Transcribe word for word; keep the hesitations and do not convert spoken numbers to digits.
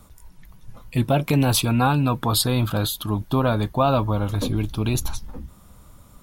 El parque nacional no posee infraestructura adecuada para recibir turistas.